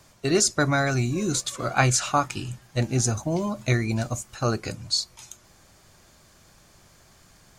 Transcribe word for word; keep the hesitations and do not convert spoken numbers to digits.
It is primarily used for ice hockey and is a home arena of Pelicans.